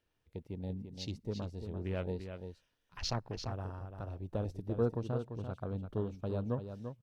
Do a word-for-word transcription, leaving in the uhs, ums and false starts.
que tienen, tienen sistemas, sistemas de seguridad a saco para, para evitar este tipo de cosas, pues acaben todos fallando